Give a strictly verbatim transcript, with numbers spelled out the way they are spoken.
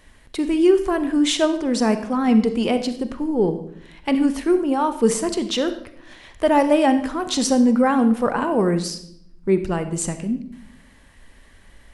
To the youth on whose shoulders I climbed at the edge of the pool, and who threw me off with such a jerk that I lay unconscious on the ground for hours, replied the second.